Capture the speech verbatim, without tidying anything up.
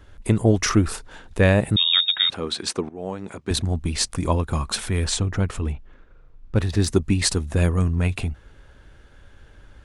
In all truth, there in the Kratos is the roaring, abysmal beast the oligarchs fear so dreadfully, but it is the beast of their own making.